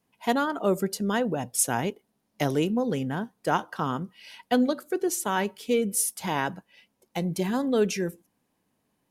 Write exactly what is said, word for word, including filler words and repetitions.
head on over to my website, ellie molina dot com, and look for the Sci Kids tab and download your